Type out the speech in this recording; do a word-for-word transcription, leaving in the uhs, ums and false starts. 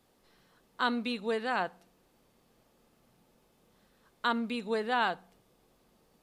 Ambigüedad. Ambigüedad.